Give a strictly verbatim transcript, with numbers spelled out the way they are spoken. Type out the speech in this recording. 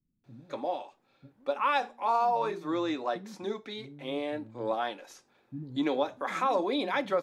them all. But I've always really liked Snoopy and Linus. You know what? For Halloween, I dressed